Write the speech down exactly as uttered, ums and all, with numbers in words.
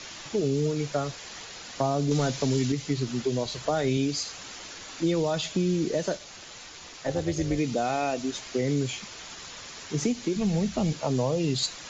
única, fala de uma época muito difícil do, do nosso país, e eu acho que essa, essa visibilidade, os prêmios, incentivam muito a, a nós